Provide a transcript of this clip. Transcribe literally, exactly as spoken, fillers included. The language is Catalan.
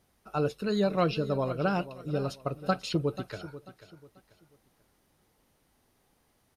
a l'Estrella Roja de Belgrad i a l'Spartak Subotica.